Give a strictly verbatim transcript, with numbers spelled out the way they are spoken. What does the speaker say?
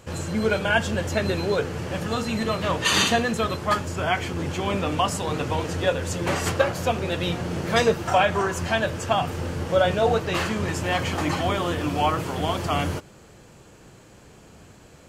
you would imagine a tendon would. And for those of you who don't know, tendons are the parts that actually join the muscle and the bone together. So you expect something to be kind of fibrous, kind of tough. But I know what they do is they actually boil it in water for a long time.